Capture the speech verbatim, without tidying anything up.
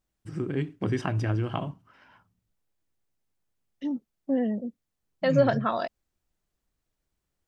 就是诶，我去参加就好。嗯，但是很嗯。好诶。